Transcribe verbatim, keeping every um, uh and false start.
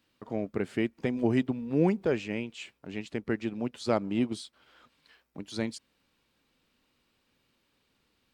com o prefeito, tem morrido muita gente, a gente tem perdido muitos amigos, muitos entes